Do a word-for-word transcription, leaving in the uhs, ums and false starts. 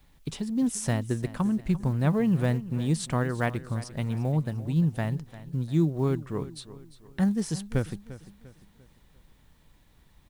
It has been said that the common people never invent new starter radicons any more than we invent new word roads. And this is perfect.